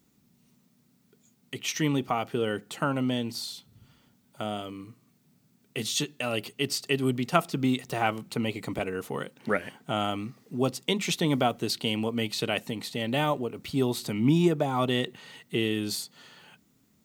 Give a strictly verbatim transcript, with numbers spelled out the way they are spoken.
extremely popular tournaments. Um, it's just like it's it would be tough to be to have to make a competitor for it. Right. Um, what's interesting about this game, what makes it I think stand out, what appeals to me about it is